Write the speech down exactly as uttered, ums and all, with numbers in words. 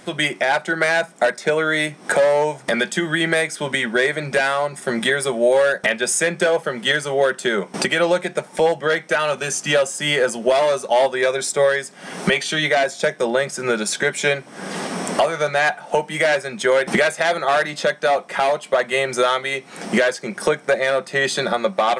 will be Aftermath, Artillery, Cove, and the two remakes will be Raven Down from Gears of War and Jacinto from Gears of War two. To get a look at the full breakdown of this D L C as well as all the other stories, make sure you guys check the links in the description. Other than that, hope you guys enjoyed. If you guys haven't already checked out Couch by GameZombie, you guys can click the annotation on the bottom